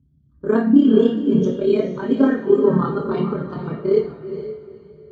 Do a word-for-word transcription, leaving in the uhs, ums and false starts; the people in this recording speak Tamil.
ரக்பி லீக் என்ற பெயர் அதிகாரப்பூர்வமாக பயன்படுத்தப்பட்டு